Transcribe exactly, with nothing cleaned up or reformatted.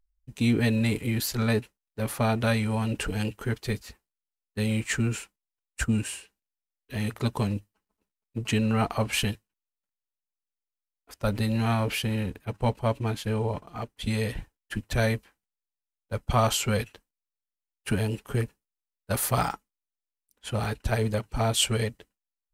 give a name, you select the file that you want to encrypt it, then you choose choose, then you click on general option. After the general option, a pop-up message will appear to type the password to encrypt the file. So I type the password